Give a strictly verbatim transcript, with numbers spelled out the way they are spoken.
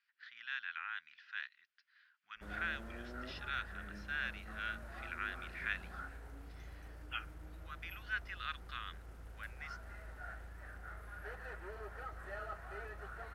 خلال العام الفائت ونحاول استشراف مسارها في العام الحالي. وبلغة الأرقام والنسب